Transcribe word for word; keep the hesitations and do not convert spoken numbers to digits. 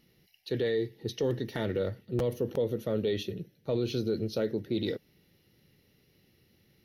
Today, Historica Canada, a not-for-profit foundation, publishes the encyclopedia.